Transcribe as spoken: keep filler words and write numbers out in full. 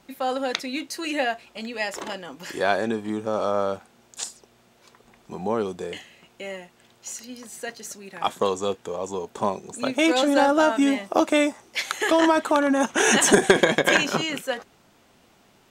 You follow her too. You tweet her and you ask for her number. Yeah, I interviewed her uh, Memorial Day. Yeah, she's such a sweetheart. I froze up though. I was a little punk. I was you like, hey Trina, I love oh, you. Man. Okay, go in my corner now. See, she is such.